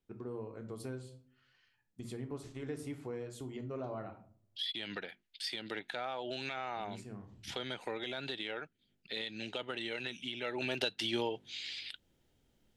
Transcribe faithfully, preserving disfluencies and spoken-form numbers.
Bro, entonces, Misión Imposible sí fue subiendo la vara. Siempre, siempre. Cada una Buenísimo. fue mejor que la anterior. Eh, nunca perdieron el hilo argumentativo.